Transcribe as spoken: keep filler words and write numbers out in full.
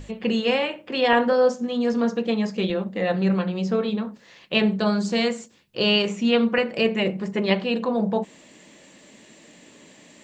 Crié criando dos niños más pequeños que yo, que eran mi hermano y mi sobrino. Entonces, eh, siempre eh, te- pues tenía que ir como un poco